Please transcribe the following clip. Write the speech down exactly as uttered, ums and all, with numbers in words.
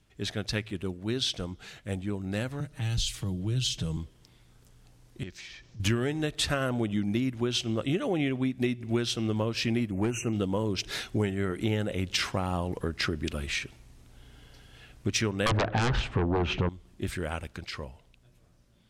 It's going to take you to wisdom, and you'll never ask for wisdom if during the time when you need wisdom. You know when you need wisdom the most? You need wisdom the most when you're in a trial or tribulation. But you'll never ask for wisdom if you're out of control.